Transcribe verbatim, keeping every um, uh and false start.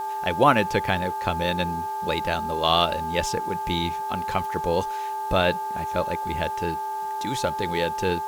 I wanted to kind of come in and lay down the law, and yes, it would be uncomfortable, but I felt like we had to do something. We had to